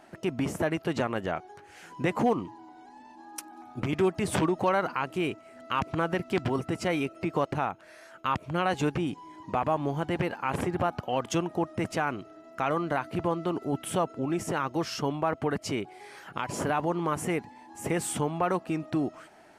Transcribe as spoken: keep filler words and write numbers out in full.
কে বিস্তারিত জানা যাক। দেখুন, ভিডিওটি শুরু করার আগে আপনাদেরকে বলতে চাই একটি কথা, আপনারা যদি বাবা মহাদেবের আশীর্বাদ অর্জন করতে চান, কারণ রাখি বন্ধন উৎসব উনিশে আগস্ট সোমবার পড়েছে, আর শ্রাবণ মাসের শেষ সোমবারও কিন্তু